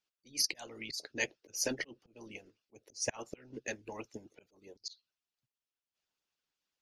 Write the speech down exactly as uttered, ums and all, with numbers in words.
These galleries connect the central pavilion with the southern and northern pavilions.